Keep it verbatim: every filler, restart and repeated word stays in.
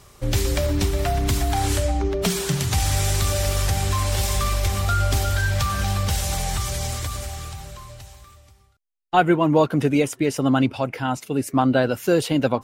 Hi everyone, welcome to the S B S On The Money podcast for this Monday, the thirteenth of